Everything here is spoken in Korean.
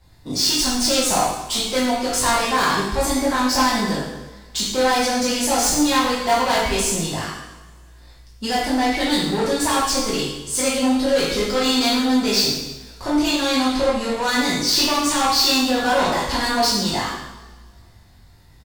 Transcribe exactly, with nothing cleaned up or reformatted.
시 전체에서 쥐떼 목격 사례가 육 퍼센트 감소하는 등 쥐떼와의 전쟁에서 승리하고 있다고 발표했습니다. 이 같은 발표는 모든 사업체들이 쓰레기 봉투를 길거리에 내놓는 대신 컨테이너에 넣도록 요구하는 시범 사업 시행 결과로 나타난 것입니다.